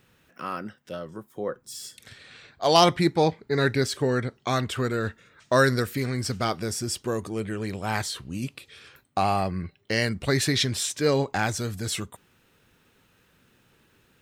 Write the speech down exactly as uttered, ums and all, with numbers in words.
on the reports. A lot of people in our Discord on Twitter are in their feelings about this. This broke literally last week. Um, and PlayStation still, as of this recording,